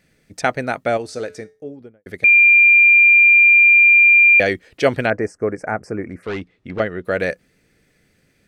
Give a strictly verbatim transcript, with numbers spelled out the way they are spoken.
Tapping that bell, selecting all the notifications. Jump in our Discord, it's absolutely free. You won't regret it.